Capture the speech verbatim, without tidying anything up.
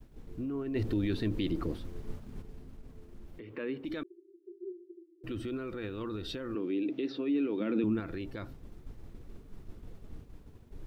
no en estudios empíricos. Estadísticamente, la inclusión alrededor de Chernobyl es hoy el hogar de una rica